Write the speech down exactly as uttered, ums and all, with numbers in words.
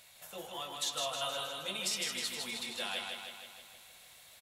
I thought I would start another mini-series for you today.